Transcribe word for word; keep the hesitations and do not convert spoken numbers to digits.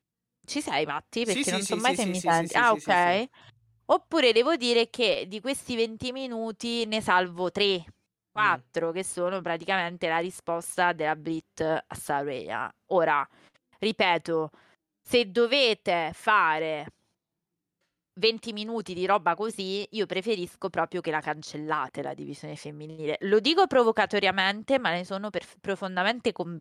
Ci sei, Matti? Perché sì, non sì, so sì, mai sì, se sì, mi sì, senti. Sì, ah, sì, ok. Sì, sì. Oppure devo dire che di questi venti minuti ne salvo tre, quattro, mm. che sono praticamente la risposta della Brit a Saraya. Ora, ripeto, se dovete fare venti minuti di roba così, io preferisco proprio che la cancellate la divisione femminile. Lo dico provocatoriamente, ma ne sono per- profondamente convinta.